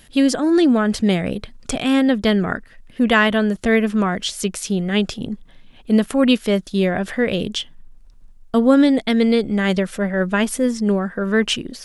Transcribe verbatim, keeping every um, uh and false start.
He was only once married, to Anne of Denmark, who died on the third of March, sixteen nineteen, in the forty-fifth year of her age. A woman eminent neither for her vices nor her virtues.